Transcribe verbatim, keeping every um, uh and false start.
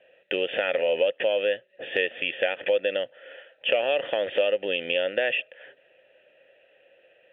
دو سروآباد پاوه، سه سیسق بادنا، چهار خانسار بویمیان دشت.